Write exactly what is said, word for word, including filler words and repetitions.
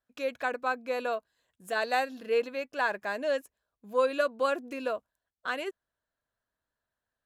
ticket काडपाक गेलों जाल्यार रेल्वे क्लार्कानच वयलो बर्थ दिलो आनी